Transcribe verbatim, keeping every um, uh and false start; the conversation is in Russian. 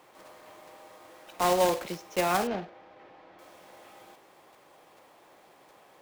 Алло, Кристиана?